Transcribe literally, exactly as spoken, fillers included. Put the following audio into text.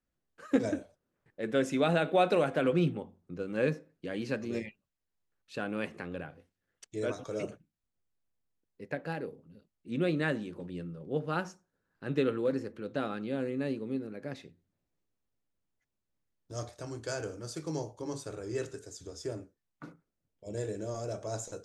Claro, Entonces, si vas de a cuatro, gasta lo mismo, ¿entendés? Y ahí ya ok. tiene, ya no es tan grave. Tiene Pero más color. está caro, boludo. Y no hay nadie comiendo. Vos vas, antes los lugares explotaban y ahora no hay nadie comiendo en la calle. No, es que está muy caro. No sé cómo, cómo se revierte esta situación. Ponele, ¿no? Ahora pasa